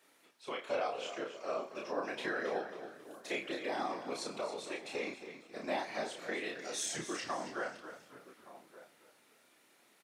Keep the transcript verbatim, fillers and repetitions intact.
So I cut out a strip of the drawer material, taped it down with some double stick tape, and that has created a super strong grip.